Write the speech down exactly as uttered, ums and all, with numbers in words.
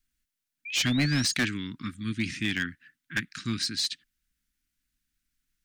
Show me the schedule of movie theatre at closest